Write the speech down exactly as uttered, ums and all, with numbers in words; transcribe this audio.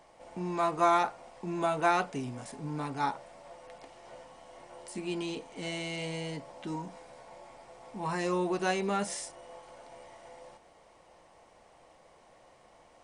馬が馬がと言います。馬が。次にえー、っとおはようございます。